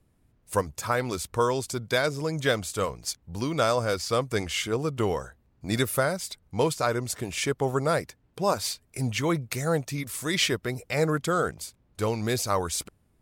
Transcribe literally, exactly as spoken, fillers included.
From timeless pearls to dazzling gemstones, Blue Nile has something she'll adore. Need it fast? Most items can ship overnight. Plus, enjoy guaranteed free shipping and returns. Don't miss our... Sp-